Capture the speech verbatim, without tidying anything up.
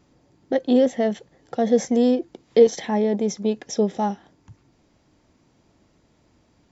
but yields have cautiously edged higher this week so far